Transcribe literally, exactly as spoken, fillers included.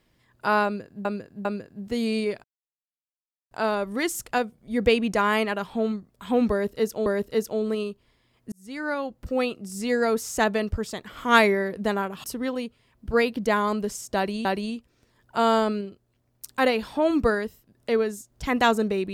Um, um, um, the uh, risk of your baby dying at a home home birth is birth is only zero point zero seven percent higher than at a, to really break down the study. study um, at a home birth, it was ten thousand babies.